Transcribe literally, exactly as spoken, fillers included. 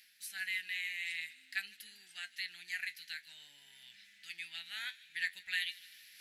Zaren kantu baten oinarritutako doinu bat da, berako pla egiten.